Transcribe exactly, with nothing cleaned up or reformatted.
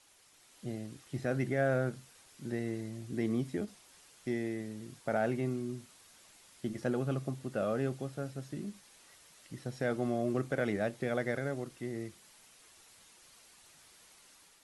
Eh, quizás diría de, de inicios, que para alguien que quizás le gustan los computadores o cosas así, quizás sea como un golpe de realidad llegar a la carrera porque